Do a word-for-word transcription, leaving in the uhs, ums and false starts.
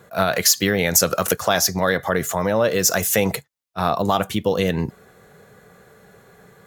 uh, experience of, of the classic Mario Party formula is I think uh, a lot of people in